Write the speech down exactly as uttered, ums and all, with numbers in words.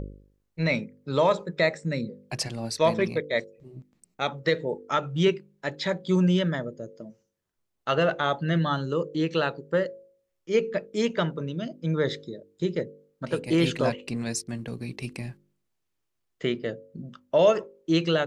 नहीं, लॉस पे टैक्स नहीं है, अच्छा लॉस पे नहीं प्रॉफिट पे है। टैक्स। हम्म, अब देखो, अब ये अच्छा क्यों नहीं है मैं बताता हूँ। अगर आपने मान लो एक लाख रुपए एक एक कंपनी में इन्वेस्ट किया, ठीक है, मतलब ठीक है, ए एक लाख स्टॉक, की इन्वेस्टमेंट हो गई, ठीक है। ठीक है, और एक लाख